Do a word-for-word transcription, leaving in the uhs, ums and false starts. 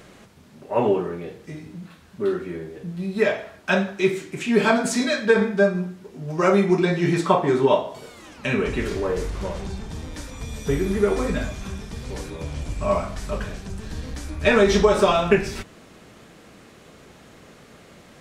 I'm ordering it. We're reviewing it. Yeah, and if if you haven't seen it, then then Ravi would lend you his copy as well. Anyway, give it away. Come on. But you're gonna give it away now. Oh, all right. Okay. Anyway, it's your boy Simon.